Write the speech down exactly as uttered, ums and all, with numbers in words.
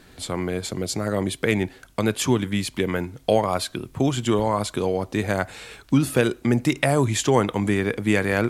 som, øh, som man snakker om i Spanien. Og naturligvis bliver man overrasket, positivt overrasket over det her udfald. Men det er jo historien om Villarreal,